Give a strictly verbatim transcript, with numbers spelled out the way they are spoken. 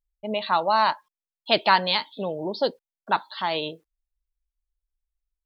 ได้ไหมคะว่าเหตุการณ์เนี้ยหนูรู้สึกกับใคร